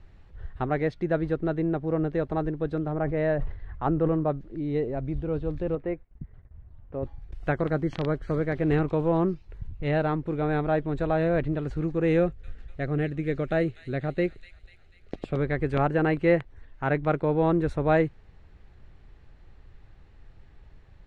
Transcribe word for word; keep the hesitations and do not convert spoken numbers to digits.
আমরা এসটি দাবি যতনা দিন না পূরণ হতে অতনা দিন পর্যন্ত আমরা আন্দোলন বা বিদ্রোহ চলতে রতে তো তাকর খাতির সবাই সবাই কাকে নেহর কবন এ রামপুর গ্রামে আমরা এই পৌঁছালাই এঠিনটালে শুরু করে এখন এর দিকে গোটাই লেখাতে সবাই কাকে জোহার জানাইকে আরেকবার কবন যে সবাই